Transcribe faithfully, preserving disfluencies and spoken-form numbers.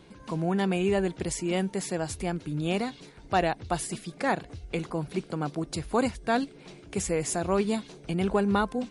como una medida del presidente Sebastián Piñera para pacificar el conflicto mapuche forestal que se desarrolla en el Gualmapu